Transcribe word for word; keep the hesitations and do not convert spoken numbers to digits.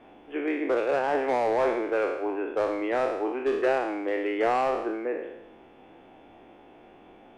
جوری مثلا حجم آوایی که در خوزستان میاد حدود ده میلیارد متر